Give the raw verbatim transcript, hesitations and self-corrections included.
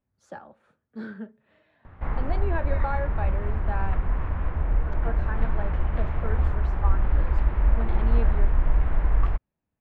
self. And then you have your firefighters that are kind of like the first responders when any of your